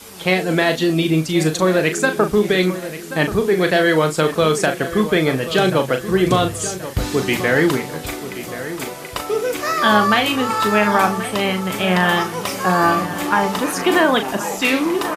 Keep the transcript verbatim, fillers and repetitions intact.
can't imagine needing to use a toilet except for pooping, and pooping with everyone so close after pooping in the jungle for three months would be very weird. Uh, my name is Joanna Robinson, and uh, I'm just gonna like assume